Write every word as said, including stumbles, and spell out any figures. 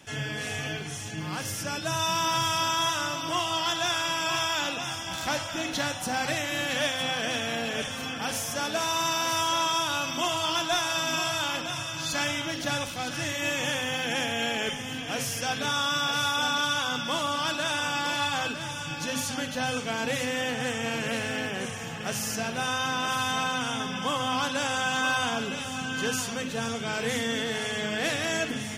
السلام على الخد كتريت السلام على شيبك الخزيب السلام على جسمك الغريب السلام على جسمك الغريب